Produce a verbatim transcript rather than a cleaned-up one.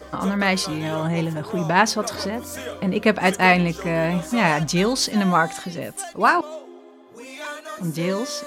Een ander meisje die al een hele goede baas had gezet. En ik heb uiteindelijk uh, ja, Jills in de markt gezet. Wauw! Jills